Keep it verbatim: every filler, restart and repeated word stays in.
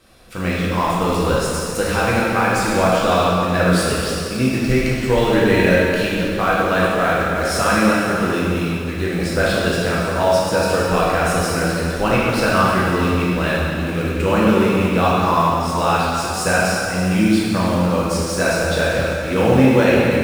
information off those lists. It's like having a privacy watchdog that never sleeps. You need to take control of your data and keep your private life private by signing up for Believe Me. They're giving a special discount for all Success Story podcast listeners and twenty percent off your Believe Me plan. You can go to join believe me dot com slash success and use promo code success at checkout. The only way